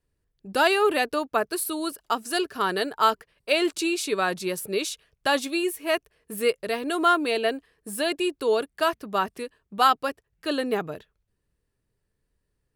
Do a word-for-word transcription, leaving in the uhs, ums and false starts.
دۄیو رٮ۪تو پتہٕ سوٗز افضل خانن اکھ ایلچی شیواجیَس یس نِش تجویز ہیتھ زِ رہنُما میلن ذٲتی طور کتھ باتھہِ باپتھ قلعہٕ نٮ۪بر۔